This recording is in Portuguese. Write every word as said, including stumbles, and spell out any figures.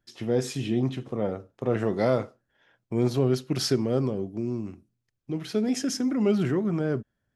Se tivesse gente pra, pra jogar, pelo menos uma vez por semana, algum. Não precisa nem ser sempre o mesmo jogo, né?